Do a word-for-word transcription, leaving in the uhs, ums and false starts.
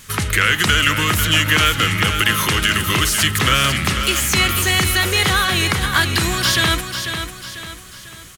Когда любовь негаданно приходит в гости к нам, и сердце замирает, а душа